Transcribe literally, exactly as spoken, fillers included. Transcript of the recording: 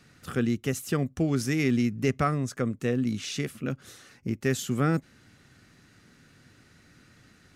Les questions posées et les dépenses comme telles, les chiffres, là, étaient souvent